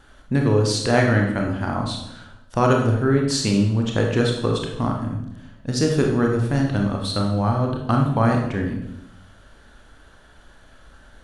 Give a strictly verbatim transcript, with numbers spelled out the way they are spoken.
Nicholas, staggering from the house, thought of the hurried scene which had just closed upon him, as if it were the phantom of some wild, unquiet dream.